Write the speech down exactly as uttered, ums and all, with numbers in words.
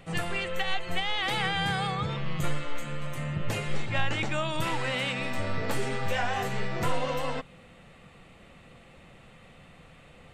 So we stop now. You got it going. You got it going.